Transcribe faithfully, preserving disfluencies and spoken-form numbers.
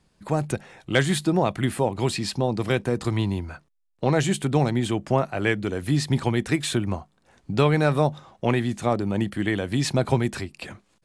L'ajustement à plus fort grossissement devrait être minime. On ajuste donc la mise au point à l'aide de la vis micrométrique seulement. Dorénavant, on évitera de manipuler la vis macrométrique.